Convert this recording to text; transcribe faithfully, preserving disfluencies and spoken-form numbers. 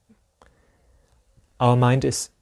Our mind is